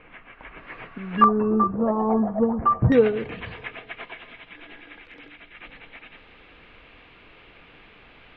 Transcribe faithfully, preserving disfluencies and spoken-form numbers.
Devant votre